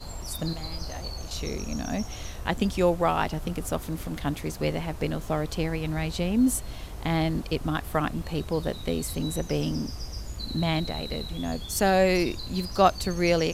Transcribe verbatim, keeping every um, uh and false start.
it's the mandate issue, you know. I think you're right. I think it's often from countries where there have been authoritarian regimes, and it might frighten people that these things are being mandated, you know. So you've got to really